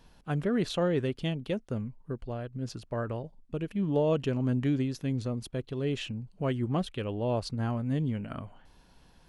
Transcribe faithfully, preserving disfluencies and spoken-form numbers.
"I'm very sorry they can't get them," replied Missus Bardell, "but if you law gentlemen do these things on speculation, why, you must get a loss now and then, you know."